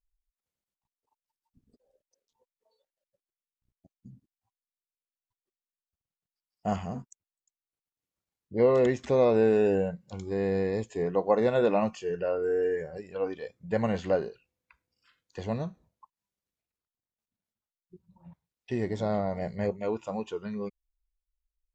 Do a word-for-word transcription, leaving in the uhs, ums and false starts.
Ajá. Yo he visto la de, de este, Los Guardianes de la Noche, la de, ahí ya lo diré, Demon Slayer. ¿Te suena? Sí, es que esa me, me- me gusta mucho. Tengo